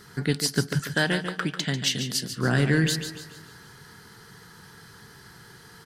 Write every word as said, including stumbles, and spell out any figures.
forgets the pathetic pretensions of writers